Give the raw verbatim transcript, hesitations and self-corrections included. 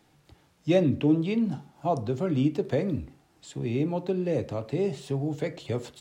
Jentungen hadde for lite penger, så jeg måtte lete til så hun fikk kjøpt